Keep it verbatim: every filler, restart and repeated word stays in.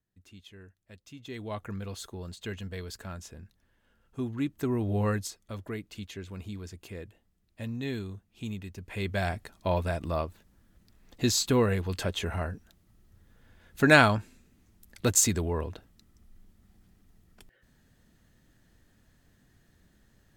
teacher at T J Walker Middle School in Sturgeon Bay, Wisconsin, who reaped the rewards of great teachers when he was a kid and knew he needed to pay back all that love. His story will touch your heart. For now, let's see the world.